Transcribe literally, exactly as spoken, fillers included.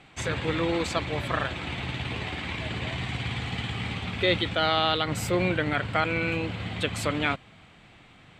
sepuluh subwoofer. Oke, kita langsung dengarkan cek soundnya.